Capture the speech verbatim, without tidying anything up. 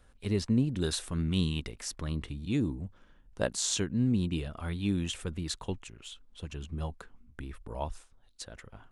It is needless for me to explain to you that certain media are used for these cultures, such as milk, beef broth, et cetera.